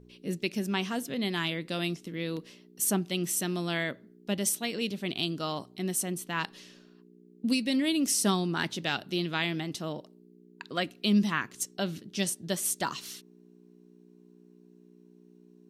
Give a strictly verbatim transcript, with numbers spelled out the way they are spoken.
is because my husband and I are going through something similar, but a slightly different angle, in the sense that we've been reading so much about the environmental like impact of just the stuff.